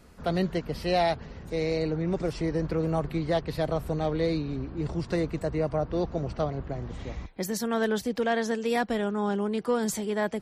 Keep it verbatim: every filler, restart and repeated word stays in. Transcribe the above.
Exactamente, que sea eh, lo mismo, pero sí dentro de una horquilla que sea razonable y, y justa y equitativa para todos, como estaba en el plan industrial. Este es uno de los titulares del día, pero no el único. Enseguida te